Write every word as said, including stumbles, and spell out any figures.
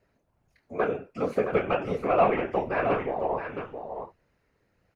มันรู้สึกเหมือนมันเห็นว่าเราอยู่ตรงหน้าเราอยู่มองหันมามอง